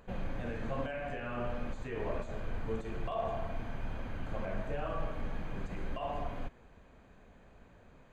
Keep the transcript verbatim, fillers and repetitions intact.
and then come back down, stabilize. Rotate up, come back down, rotate up,